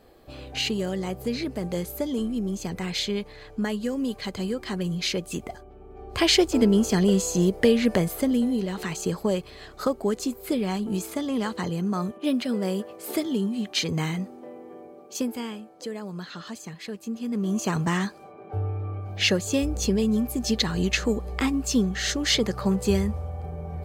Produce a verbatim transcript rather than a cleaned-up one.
是由来自日本的森林域冥想大师 Mayumi Katayuka 为您设计的。他设计的冥想练习被日本森林域疗法协会和国际自然与森林疗法联盟认证为森林域指南。现在就让我们好好享受今天的冥想吧。首先，请为您自己找一处安静舒适的空间，